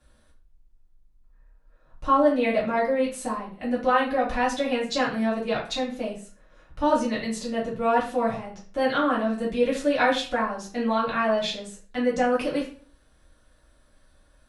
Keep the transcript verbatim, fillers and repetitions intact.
Paula neared at Marguerite's side, and the blind girl passed her hands gently over the upturned face, pausing an instant at the broad forehead, then on over the beautifully arched brows and long eyelashes, and the delicately